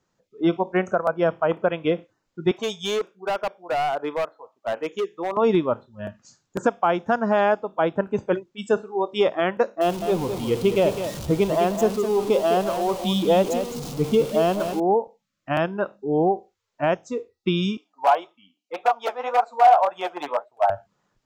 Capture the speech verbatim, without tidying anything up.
तो ए को प्रिंट करवा दिया, एफ फाइव करेंगे तो देखिए ये पूरा का पूरा रिवर्स हो चुका है। देखिए दोनों ही रिवर्स हुए हैं। जैसे पाइथन है तो पाइथन की स्पेलिंग पी से शुरू होती है एंड एन से होती है, ठीक है, लेकिन एन से शुरू होके एन ओ टी एच, देखिए N O N O H T Y P, एकदम ये भी रिवर्स हुआ है और ये भी रिवर्स हुआ है।